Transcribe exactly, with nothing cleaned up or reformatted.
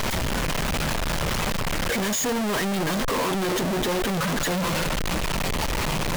Klasse nur eine nachgeordnete Bedeutung hatte.